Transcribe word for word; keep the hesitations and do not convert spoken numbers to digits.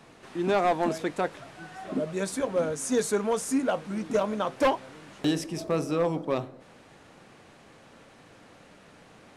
Une heure avant le spectacle. Bah, bien sûr, bah, si et seulement si la pluie termine à temps. Vous voyez ce qui se passe dehors ou pas?